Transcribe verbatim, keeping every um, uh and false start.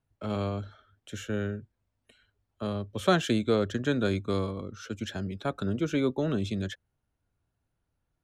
呃，就是，呃，不算是一个真正的一个社区产品，它可能就是一个功能性的产